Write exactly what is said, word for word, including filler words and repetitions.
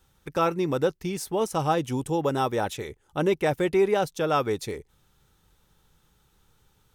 સરકારની મદદથી સ્વ સહાય જૂથો બનાવ્યા છે અને કેફેટેરિયાસ ચલાવે છે.